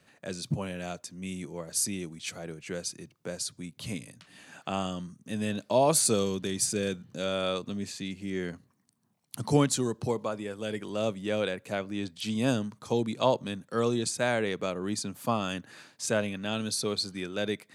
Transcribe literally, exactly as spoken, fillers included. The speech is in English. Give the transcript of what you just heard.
as it's pointed out to me or I see it, we try to address it best we can. Um, and then also they said, uh, let me see here. According to a report by The Athletic, Love yelled at Cavaliers G M Koby Altman earlier Saturday about a recent fine, citing anonymous sources. The Athletic